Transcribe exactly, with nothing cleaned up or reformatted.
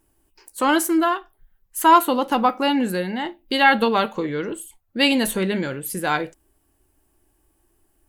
Sonrasında sağa sola tabakların üzerine birer dolar koyuyoruz ve yine söylemiyoruz size ait.